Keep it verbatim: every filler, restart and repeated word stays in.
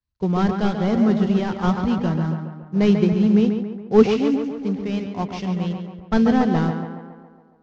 کمار کا غیر مجریہ آخری گانا نئی دہلی میں اوشین سنفین آکشن میں پندرہ لاکھ